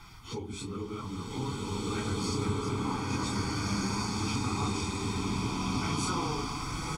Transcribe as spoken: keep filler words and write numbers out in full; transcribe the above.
Focus a little bit on the orbital. And so